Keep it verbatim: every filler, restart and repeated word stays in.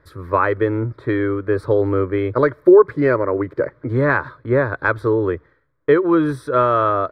vibing to this whole movie. At like four p m on a weekday. Yeah, yeah, absolutely. It was, uh,